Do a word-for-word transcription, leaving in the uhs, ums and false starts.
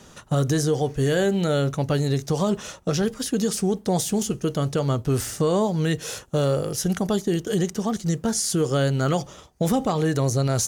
euh, des européennes, euh, campagne électorale, euh, j'allais presque dire sous haute tension, c'est peut-être un terme un peu fort, mais euh, c'est une campagne électorale qui n'est pas sereine. Alors, on va parler dans un instant